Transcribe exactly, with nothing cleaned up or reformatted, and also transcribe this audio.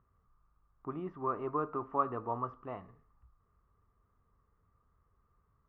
Police were able to foil the bomber's plan.